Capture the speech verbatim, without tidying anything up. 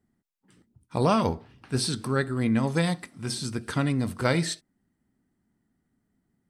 Hello, this is Gregory Novak. This is The Cunning of Geist.